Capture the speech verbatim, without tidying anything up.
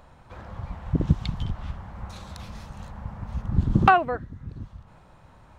Over.